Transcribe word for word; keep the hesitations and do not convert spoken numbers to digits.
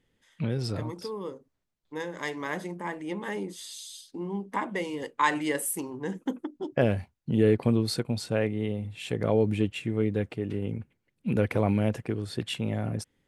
É Exato. muito, né? A imagem tá ali, mas não tá bem ali assim, né? É, e aí quando você consegue chegar ao objetivo aí daquele, daquela meta que você tinha